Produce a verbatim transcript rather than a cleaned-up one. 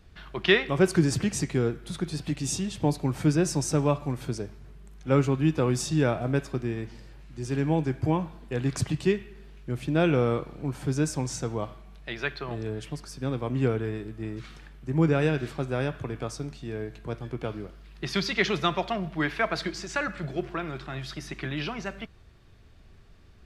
Ok. En fait, ce que tu expliques, c'est que tout ce que tu expliques ici, je pense qu'on le faisait sans savoir qu'on le faisait. Là, aujourd'hui, tu as réussi à, à mettre des, des éléments, des points, et à l'expliquer, mais au final, euh, on le faisait sans le savoir. Exactement. Et euh, je pense que c'est bien d'avoir mis euh, les, des, des mots derrière et des phrases derrière pour les personnes qui, euh, qui pourraient être un peu perdues. Ouais. Et c'est aussi quelque chose d'important que vous pouvez faire, parce que c'est ça le plus gros problème de notre industrie, c'est que les gens, ils appliquent